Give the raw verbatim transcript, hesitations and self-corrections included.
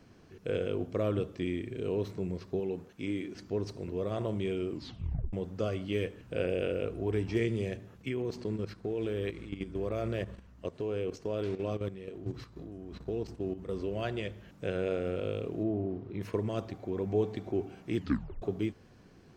upravljati osnovnom školom i sportskom dvoranom, jer da je uređenje i osnovne škole i dvorane, a to je u stvari ulaganje u školstvo, u obrazovanje, u informatiku, robotiku i tako biti.